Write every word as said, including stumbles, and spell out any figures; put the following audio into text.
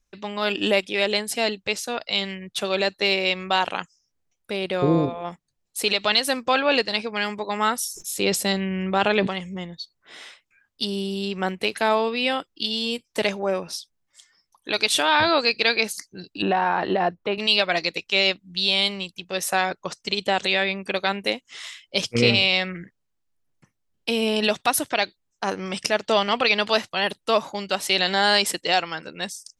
te pongo la equivalencia del peso en chocolate en barra. Uh, Pero si le pones en polvo, le tenés que poner un poco más. Si es en barra, le pones menos. Y manteca, obvio, y tres huevos. Lo que yo hago, que creo que es la, la técnica para que te quede bien y tipo esa costrita arriba bien crocante, es mm, que mm, eh, los pasos para a mezclar todo, ¿no? Porque no puedes poner todo junto así de la nada y se te arma, ¿entendés?